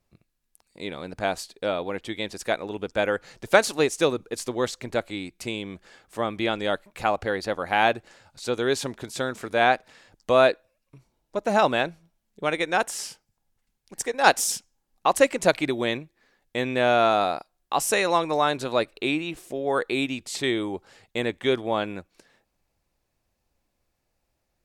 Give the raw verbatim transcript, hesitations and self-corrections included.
you know, in the past uh, one or two games, it's gotten a little bit better. Defensively, it's still the, it's the worst Kentucky team from beyond the arc Calipari's ever had. So there is some concern for that. But what the hell, man? You want to get nuts? Let's get nuts. I'll take Kentucky to win. And uh, I'll say along the lines of like eighty-four eighty-two in a good one.